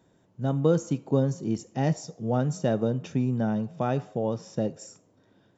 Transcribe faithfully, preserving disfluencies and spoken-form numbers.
number sequence is S one seven three nine five four six